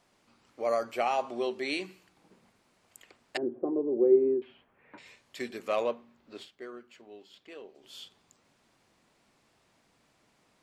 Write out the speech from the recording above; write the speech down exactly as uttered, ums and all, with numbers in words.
what our job will be, and some of the ways to develop the spiritual skills